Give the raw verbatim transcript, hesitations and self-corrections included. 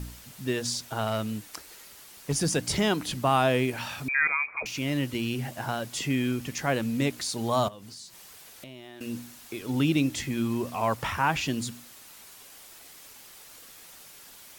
this um, it's this attempt by Christianity uh, to to try to mix loves, and it leading to our passions